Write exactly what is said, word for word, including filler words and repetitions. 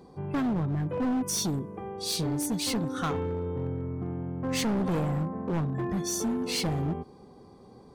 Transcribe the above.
让我们归起十字圣号，收敛我们的心神。